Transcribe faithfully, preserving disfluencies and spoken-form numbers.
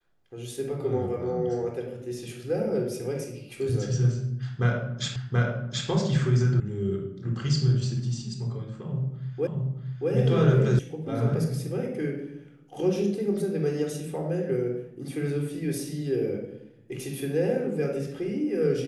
Je sais pas comment vraiment interpréter ces choses-là. Euh, C'est vrai que c'est quelque chose. Qu'est-ce que ça... Bah, je, bah, je pense qu'il faut les adopter le, le prisme du scepticisme, encore une fois, Ouais, hein. ouais, Mets-toi à la ouais, qu'est-ce place que du... tu proposes, hein, Bah, parce que c'est vrai que rejeter comme ça de manière si formelle euh, une philosophie aussi euh, exceptionnelle, ouverte d'esprit, euh,